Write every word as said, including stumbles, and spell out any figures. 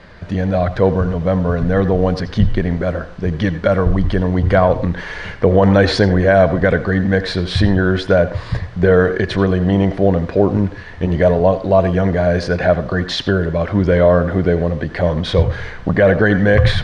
at the end of October and November, and they're the ones that keep getting better. They get better week in and week out. And the one nice thing we have, we got a great mix of seniors that they're it's really meaningful and important, and you got a lot, lot of young guys that have a great spirit about who they are and who they want to become. So we got a great mix.